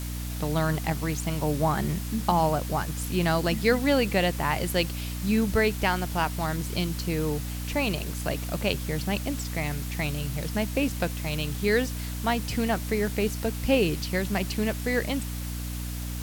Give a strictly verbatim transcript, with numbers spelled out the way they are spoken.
to learn every single one mm-hmm. all at once. You know, like you're really good at that. Is like you break down the platforms into trainings. Like, okay, here's my Instagram training. Here's my Facebook training. Here's my tune-up for your Facebook page. Here's my tune-up for your Instagram.